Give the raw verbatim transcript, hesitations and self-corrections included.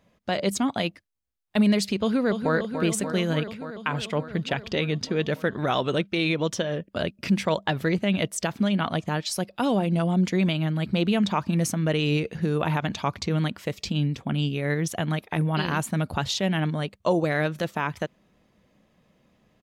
But it's not like, I mean, there's people who report who, who, basically who, who, like who, who, who, astral projecting into a different realm and like being able to like control everything. It's definitely not like that. It's just like, oh, I know I'm dreaming. And like, maybe I'm talking to somebody who I haven't talked to in like fifteen, twenty years. And like, I want to mm. ask them a question and I'm like aware of the fact that